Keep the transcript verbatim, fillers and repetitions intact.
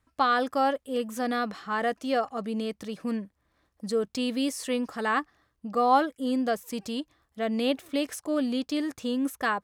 पालकर एकजना भारतीय अभिनेत्री हुन् जो टिभी शृङ्खला गर्ल इन द सिटी र नेटफ्लिक्सको लिटिल थिङ्ग्सका